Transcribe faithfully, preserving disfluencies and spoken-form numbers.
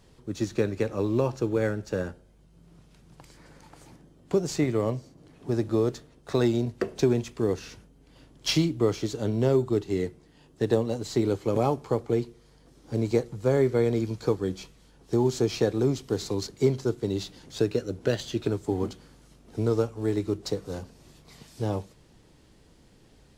which is going to get a lot of wear and tear. Put the sealer on with a good, clean, two inch brush. Cheap brushes are no good here. They don't let the sealer flow out properly, and you get very, very uneven coverage. They also shed loose bristles into the finish, so you get the best you can afford. Another really good tip there. Now,